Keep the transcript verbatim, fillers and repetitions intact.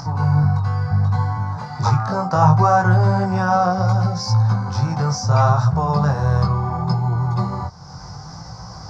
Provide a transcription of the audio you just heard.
de cantar guaranias, de dançar bolero.